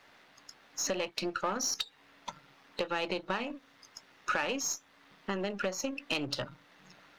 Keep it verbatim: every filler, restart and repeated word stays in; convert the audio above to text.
selecting cost divided by price, and then pressing enter.